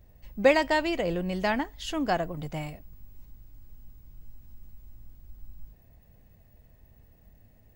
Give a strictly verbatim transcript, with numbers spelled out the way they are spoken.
ಬೆಳಗಾವಿ ರೈಲು ನಿಲ್ದಾಣ ಶೃಂಗಾರಗೊಂಡಿದೆ.